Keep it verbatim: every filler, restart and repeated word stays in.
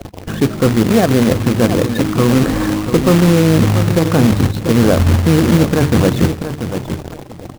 szybko biegł. Ja wiem, jak to zagrać szybko, to powinien zakończyć ten zawód, nie, nie pracować już.